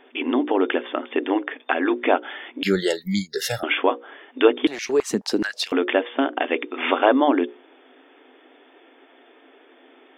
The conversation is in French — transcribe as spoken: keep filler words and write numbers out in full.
et non pour le clavecin. C'est donc à Luca Guglielmi de faire un choix. Doit-il jouer cette sonate sur le clavecin avec vraiment le